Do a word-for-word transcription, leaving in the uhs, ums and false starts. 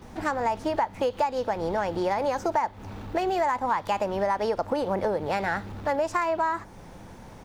ทำอะไรที่แบบทรีตแกดีกว่านี้หน่อยดีแล้วเนี้ยคือแบบไม่มีเวลาโทรหาแกแต่มีเวลาไปอยู่กับผู้หญิงคนอื่นเนี่ยนะมันไม่ใช่ปะ